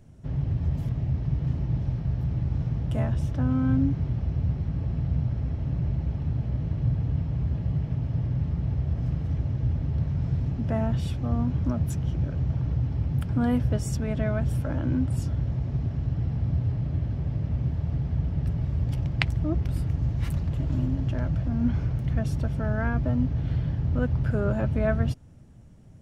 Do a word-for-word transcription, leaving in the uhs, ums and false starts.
Gaston. Bashful. That's cute. Life is sweeter with friends. Oops. Didn't mean to drop him. Christopher Robin. Look, Pooh, have you ever